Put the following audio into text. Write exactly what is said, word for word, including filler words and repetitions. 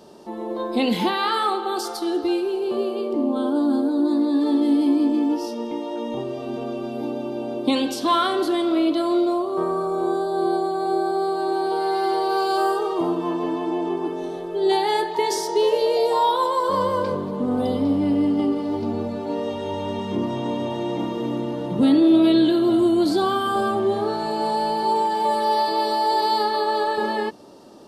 and help us to be wise in times when we don't know. Let this be our prayer when we lose our